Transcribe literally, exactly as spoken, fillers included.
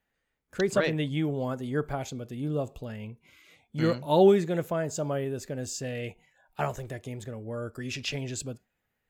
Create something right. that you want, that you're passionate about, that you love playing. You're mm-hmm. always going to find somebody that's going to say, I don't think that game's going to work, or you should change this. But